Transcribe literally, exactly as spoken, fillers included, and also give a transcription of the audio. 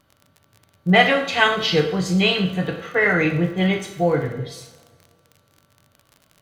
Meadow Township was named for the prairie within its borders.